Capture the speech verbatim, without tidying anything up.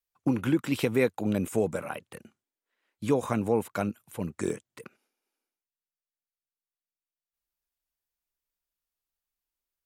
und glückliche Wirkungen vorbereiten. Johann Wolfgang von Goethe.